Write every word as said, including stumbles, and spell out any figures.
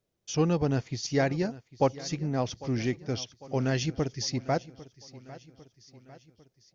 Zona beneficiària pot signar els projectes on hagi participat?